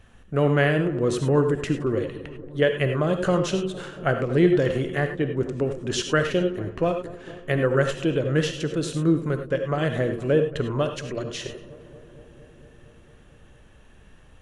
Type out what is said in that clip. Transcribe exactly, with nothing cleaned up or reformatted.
No man was more vituperated, yet in my conscience I believe that he acted with both discretion and pluck, and arrested a mischievous movement that might have led to much bloodshed.